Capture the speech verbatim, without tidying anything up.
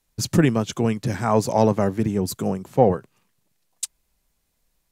is pretty much going to house all of our videos going forward.